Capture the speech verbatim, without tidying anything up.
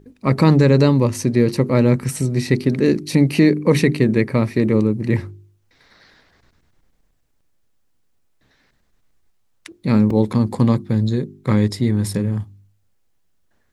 Akan dereden bahsediyor çok alakasız bir şekilde. Çünkü o şekilde kafiyeli olabiliyor. Yani Volkan Konak bence gayet iyi mesela.